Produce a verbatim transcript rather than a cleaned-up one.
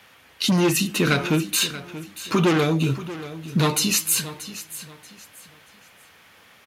Kinésithérapeute, podologue, dentiste.